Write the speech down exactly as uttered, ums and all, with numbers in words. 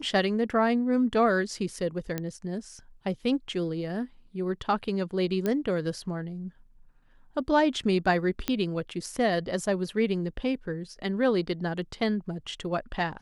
Shutting the drawing-room doors, he said with earnestness, "I think, Julia, you were talking of Lady Lindore this morning. Oblige me by repeating what you said, as I was reading the papers, and really did not attend much to what passed."